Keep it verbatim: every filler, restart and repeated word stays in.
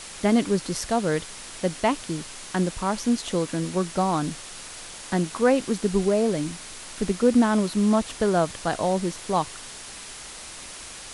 Then it was discovered that Becky and the parson's children were gone, and great was the bewailing, for the good man was much beloved by all his flock.